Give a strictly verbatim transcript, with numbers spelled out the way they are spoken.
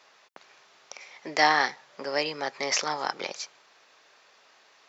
Да, говори матные слова, блядь.